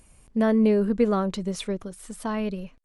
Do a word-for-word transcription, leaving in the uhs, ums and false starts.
None knew who belonged to this ruthless society.